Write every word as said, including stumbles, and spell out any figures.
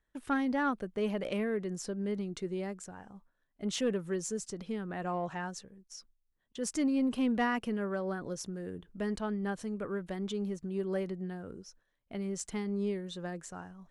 to find out that they had erred in submitting to the exile, and should have resisted him at all hazards. Justinian came back in a relentless mood, bent on nothing but revenging his mutilated nose and his ten years of exile.